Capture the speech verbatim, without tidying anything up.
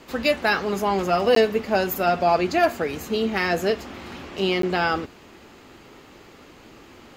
forget that one as long as I live, because uh, Bobby Jeffries, he has it, and um,